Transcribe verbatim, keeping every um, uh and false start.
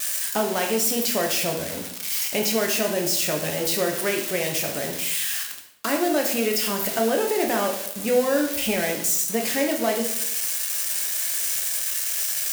a legacy to our children and to our children's children and to our great-grandchildren. I would love for you to talk a little bit about your parents, the kind of legacy